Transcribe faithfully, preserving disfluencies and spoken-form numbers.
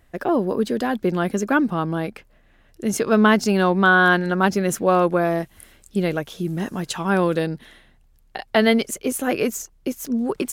like, oh, what would your dad been like as a grandpa? I'm like, sort of imagining an old man and imagining this world where, you know, like he met my child, and and then it's it's like it's it's it's